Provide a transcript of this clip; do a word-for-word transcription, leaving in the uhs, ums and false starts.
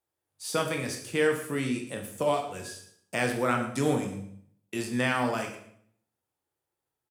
something as carefree and thoughtless as what I'm doing is now like